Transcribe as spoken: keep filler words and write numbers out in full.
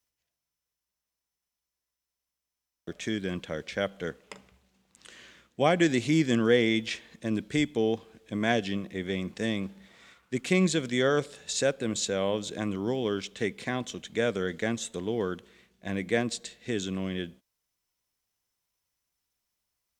To the entire chapter. Why do the heathen rage and the people imagine a vain thing? The kings of the earth set themselves, and the rulers take counsel together against the Lord and against his anointed.